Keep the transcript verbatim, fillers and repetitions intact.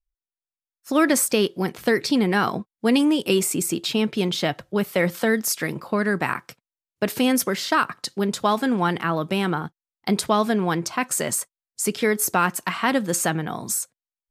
Florida State went thirteen and oh, winning the A C C championship with their third-string quarterback, but fans were shocked when twelve and one Alabama and twelve and one Texas secured spots ahead of the Seminoles.